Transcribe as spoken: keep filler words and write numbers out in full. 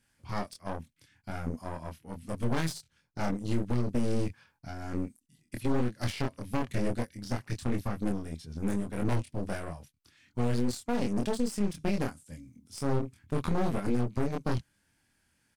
part of um, of, of, of the West, um, you will be, um, if you want a shot of vodka, you'll get exactly twenty-five millilitres, and then you'll get a multiple thereof. Whereas in Spain, there doesn't seem to be that thing. So they'll come over and they'll bring a bottle